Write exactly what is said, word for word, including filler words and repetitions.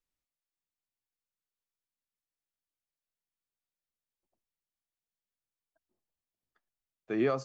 انت ايه